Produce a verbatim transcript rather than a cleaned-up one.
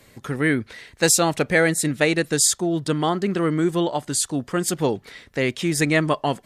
Karoo. This after parents invaded the school demanding the removal of the school principal. They're accusing him of